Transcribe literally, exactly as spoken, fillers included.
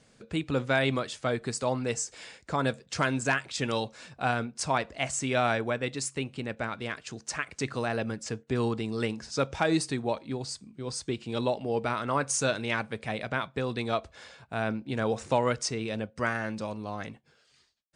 People are very much focused on this kind of transactional um, type S E O, where they're just thinking about the actual tactical elements of building links, as opposed to what you're you're speaking a lot more about. And I'd certainly advocate about building up, um, you know, authority and a brand online.